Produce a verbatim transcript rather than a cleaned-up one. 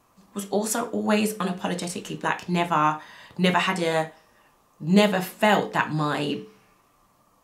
was also always unapologetically black. Never, never had a, never felt that my